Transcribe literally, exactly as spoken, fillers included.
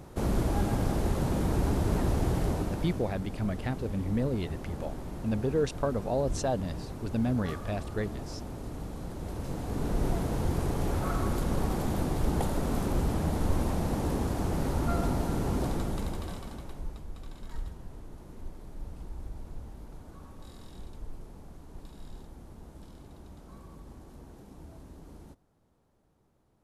The people had become a captive and humiliated people, and the bitterest part of all its sadness was the memory of past greatness.